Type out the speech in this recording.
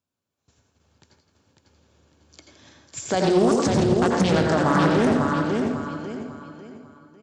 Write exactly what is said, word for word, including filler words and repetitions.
Салют, салют, отмена команды.